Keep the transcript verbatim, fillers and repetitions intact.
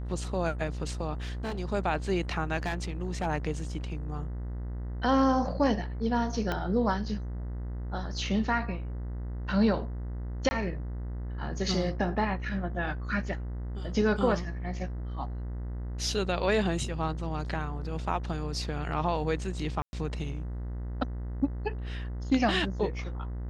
不错哎，不错。那你会把自己弹的钢琴录下来给自己听吗？啊，会的，一般这个录完之后，呃，群发给朋友、家人，啊、就是嗯等待他们的夸奖，呃这个过程嗯，还是很好的。是的，我也很喜欢这么干，我就发朋友圈，然后我会自己反复听。欣赏自己我是吧？